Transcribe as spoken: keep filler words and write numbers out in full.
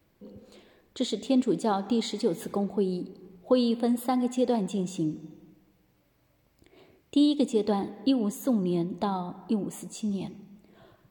这是天主教第十九次公会议，会议分三个阶段进行。第一个阶段，一五四五年到一五四七年，